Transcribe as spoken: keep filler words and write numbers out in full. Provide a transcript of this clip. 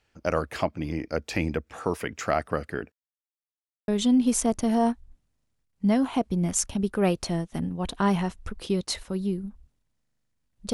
at our company attained a perfect track record. Version, he said to her, "No happiness can be greater than what I have procured for you."